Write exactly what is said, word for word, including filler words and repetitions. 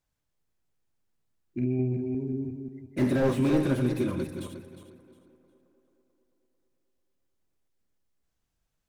Mm, entre dos mil y tres mil kilómetros.